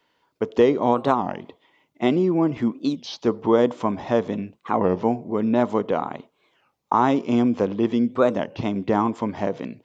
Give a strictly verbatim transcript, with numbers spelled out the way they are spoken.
but they all died. Anyone who eats the bread from heaven, however, will never die. I am the living bread that came down from heaven.